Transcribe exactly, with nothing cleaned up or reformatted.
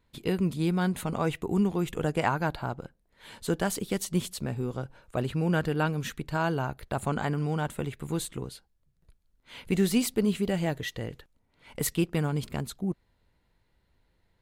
ich irgendjemand von euch beunruhigt oder geärgert habe, sodass ich jetzt nichts mehr höre, weil ich monatelang im Spital lag, davon einen Monat völlig bewusstlos. Wie du siehst, bin ich wiederhergestellt. Es geht mir noch nicht ganz gut.